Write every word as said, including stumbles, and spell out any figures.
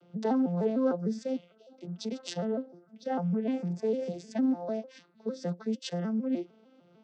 Ndamuwe wabuze ibyicaro byamurenze yahisemo we kuza kwicara muri